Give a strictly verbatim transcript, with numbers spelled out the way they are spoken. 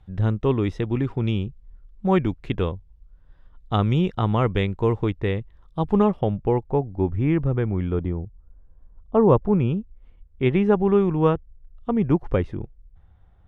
সিদ্ধান্ত লৈছে বুলি শুনি মই দুঃখিত। আমি আমাৰ বেংকৰ সৈতে আপোনাৰ সম্পৰ্কক গভীৰভাৱে মূল্য দিওঁ আৰু আপুনি এৰি যাবলৈ ওলোৱাত আমি দুখ পাইছোঁ।